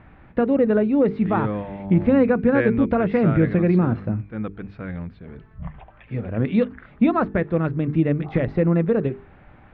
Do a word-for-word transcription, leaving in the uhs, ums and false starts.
della Juve si fa io il finale di campionato e tutta la Champions che, che è rimasta. Sia, tendo a pensare che non sia vero. Io, io, io mi aspetto una smentita, cioè se non è vero... De...